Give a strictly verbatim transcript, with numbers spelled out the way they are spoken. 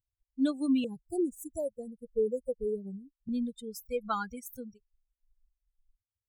నువ్వు మీ అక్క నిశ్చితార్థానికి పోలేకపోయావని నిన్ను చూస్తే బాధేస్తుంది.